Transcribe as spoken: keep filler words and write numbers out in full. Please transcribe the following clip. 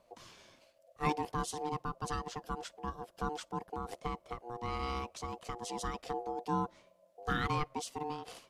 Eigentlich, dass es mein Papa selber schon Kampfsport, Kampfsport gemacht hat, hat man äh, gesagt, dass ich sagen kann, du, da wäre etwas für mich.